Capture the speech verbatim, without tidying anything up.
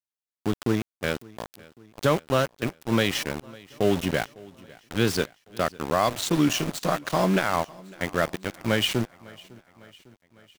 quickly as possible. Don't let inflammation hold you back. Visit D R rob solutions dot com now and grab the information